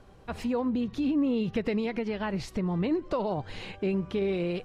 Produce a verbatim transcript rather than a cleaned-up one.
Bikini, que tenía que llegar este momento en que